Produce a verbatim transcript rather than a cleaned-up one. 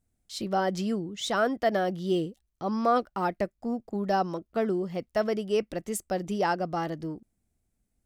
ಶಿವಾಜಿಯು ಶಾಂತನಾಗಿಯೇ ಅಮ್ಮಾ ಆಟಕ್ಕೂ ಕೂಡ ಮಕ್ಕಳು ಹೆತ್ತವರಿಗೇ ಪ್ರತಿಸ್ಪರ್ಧಿಯಾಗಬಾರದು